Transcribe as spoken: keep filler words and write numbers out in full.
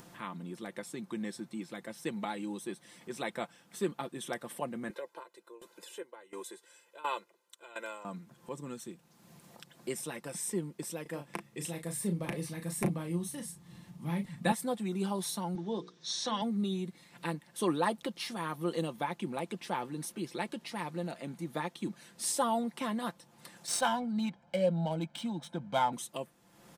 harmony. It's like a synchronicity. It's like a symbiosis. It's like a it's like a fundamental particle symbiosis. Um, and um, what's gonna say? It's like a sim. It's like a. It's like a symbi. It's like a symbiosis, right? That's not really how sound work. Sound need and so like a travel in a vacuum, like a travel in space, like a travel in an empty vacuum. Sound cannot. Sound need air molecules to bounce up